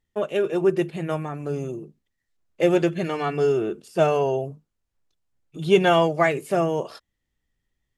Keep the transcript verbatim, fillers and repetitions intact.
Well, It, it would depend on my mood. It would depend on my mood. So, you know, right. So